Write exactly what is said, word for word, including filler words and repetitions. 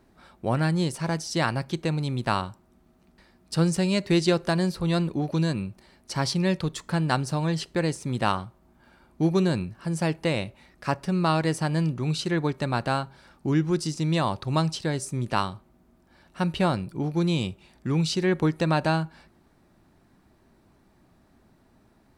원한이 사라지지 않았기 때문입니다. 전생에 돼지였다는 소년 우구는 자신을 도축한 남성을 식별했습니다. 우구는 한 살 때 같은 마을에 사는 룽씨를 볼 때마다 울부짖으며 도망치려 했습니다. 한편 우군이 룽씨를 볼 때마다